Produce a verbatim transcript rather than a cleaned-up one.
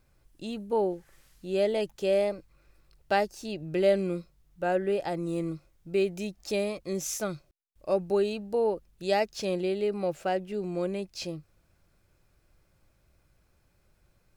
Ibo yeleke paki blenu balue anienu bedikien nsan. Obo ibo yachien lele mofaju monechien.